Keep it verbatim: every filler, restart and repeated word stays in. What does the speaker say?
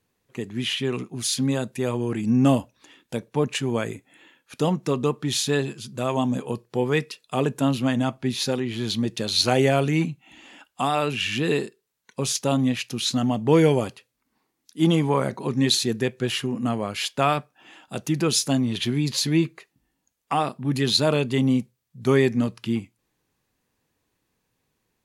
Keď vyšiel usmiatý a hovorí, no, tak počúvaj, v tomto dopise dávame odpoveď, ale tam sme aj napísali, že sme ťa zajali a že ostaneš tu s nama bojovať. Iný vojak odnesie depešu na váš štáb a ty dostaneš výcvik a budeš zaradený do jednotky